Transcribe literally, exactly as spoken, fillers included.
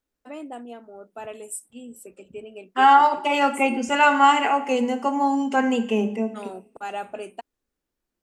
venda, mi amor, para el esguince que él tiene en el pie Ah, ok, cuando ok, tú se la amarras, ok, no es como un torniquete, ok. no, para apretar